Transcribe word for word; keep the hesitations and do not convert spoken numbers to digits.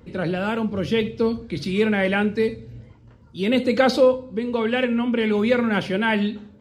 trasladaron proyectos que siguieron adelante, y en este caso vengo a hablar en nombre del Gobierno Nacional,